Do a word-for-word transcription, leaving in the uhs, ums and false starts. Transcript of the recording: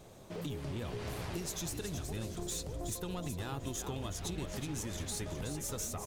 E União. Estes treinamentos estão alinhados com as diretrizes de segurança, saúde